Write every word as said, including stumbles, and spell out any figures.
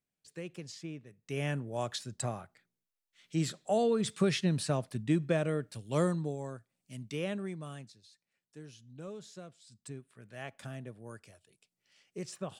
they can see that Dan walks the talk. He's always pushing himself to do better, to learn more, and Dan reminds us there's no substitute for that kind of work ethic. It's the